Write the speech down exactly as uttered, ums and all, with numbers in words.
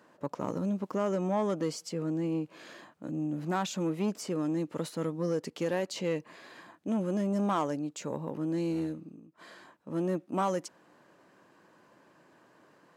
поклали. Вони поклали молодості, вони в нашому віці, вони просто робили такі речі, ну, вони не мали нічого, вони, вони мали